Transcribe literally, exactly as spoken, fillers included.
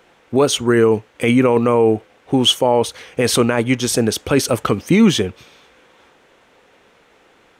what's real and you don't know who's false. And so now you're just in this place of confusion.